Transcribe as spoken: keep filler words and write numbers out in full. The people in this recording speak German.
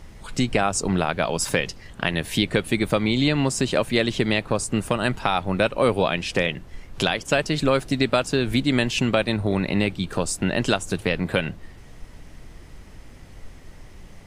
die Gasumlage ausfällt. Eine vierköpfige Familie muss sich auf jährliche Mehrkosten von ein paar hundert Euro einstellen. Gleichzeitig läuft die Debatte, wie die Menschen bei den hohen Energiekosten entlastet werden können.